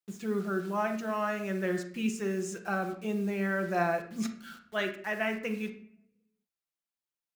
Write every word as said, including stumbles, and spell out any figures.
through her line drawing, and there's pieces um, in there that, like, and I think you